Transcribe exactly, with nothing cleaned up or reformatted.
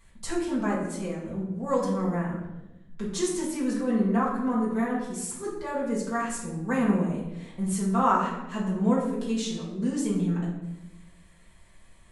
took him by the tail and whirled him around. But just as he was going to knock him on the ground, he slipped out of his grasp and ran away, and Simba had the mortification of losing him